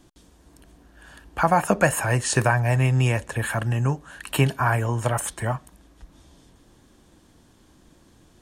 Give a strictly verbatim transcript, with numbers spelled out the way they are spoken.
Pa fath o bethau sydd angen i ni edrych arnyn nhw cyn ail-ddrafftio?